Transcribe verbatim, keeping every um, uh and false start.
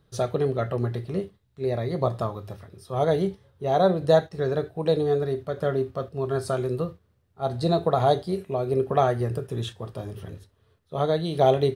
ಸಾಕು ನಿಮ್ಗೆ ಆಟೋಮೆಟಿಕಲಿ ಕ್ಲಿಯರಾಗಿ ಬರ್ತಾ ಹೋಗುತ್ತೆ ಫ್ರೆಂಡ್ಸ್. ಸೊ ಹಾಗಾಗಿ ಯಾರ್ಯಾರು ವಿದ್ಯಾರ್ಥಿಗಳಿದ್ರೆ ಕೂಡಲೇ ನೀವು ಅಂದರೆ ಇಪ್ಪತ್ತೆರಡು ಇಪ್ಪತ್ತ್ಮೂರನೇ ಸಾಲಿಂದು ಅರ್ಜಿನ ಕೂಡ ಹಾಕಿ ಲಾಗಿನ್ ಕೂಡ ಆಗಿ ಅಂತ ತಿಳಿಸ್ಕೊಡ್ತಾ ಇದ್ದೀನಿ ಫ್ರೆಂಡ್ಸ್. ಸೊ ಹಾಗಾಗಿ ಈಗ ಆಲ್ರೆಡಿ